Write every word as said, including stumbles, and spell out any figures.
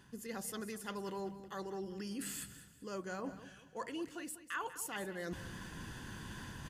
You can see how some of these have a little, our little leaf logo, or any place outside of Anthem.